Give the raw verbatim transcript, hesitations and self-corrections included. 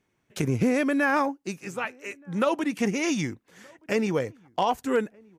Can you hear me now? It's like it, nobody could hear you. Anyway, after an